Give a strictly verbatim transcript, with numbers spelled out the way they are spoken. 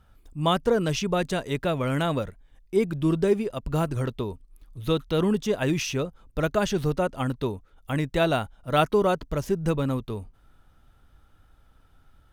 मात्र नशिबाच्या एका वळणावर एक दुर्दैवी अपघात घडतो, जो तरुणचे आयुष्य प्रकाशझोतात आणतो आणि त्याला रातोरात प्रसिद्ध बनवतो.